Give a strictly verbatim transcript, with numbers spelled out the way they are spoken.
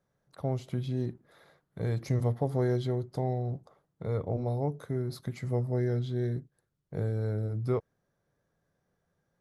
Quand je te dis, euh, tu ne vas pas voyager autant euh, au Maroc que ce que tu vas voyager euh, dehors.